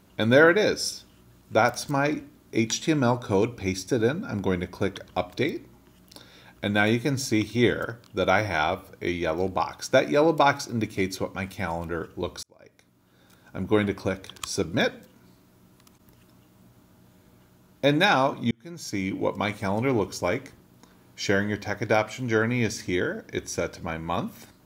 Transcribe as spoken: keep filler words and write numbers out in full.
And there it is. That's my H T M L code pasted in. I'm going to click Update. And now you can see here that I have a yellow box. That yellow box indicates what my calendar looks like. I'm going to click Submit. And now you can see what my calendar looks like. Sharing Your Tech Adoption Journey is here. It's set to my month.